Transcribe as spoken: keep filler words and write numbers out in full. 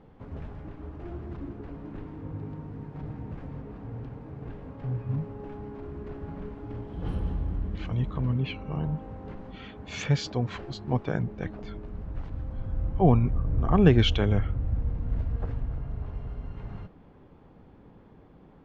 Von hier kommen wir nicht rein. Festung Frostmotte entdeckt. Oh, eine Anlegestelle.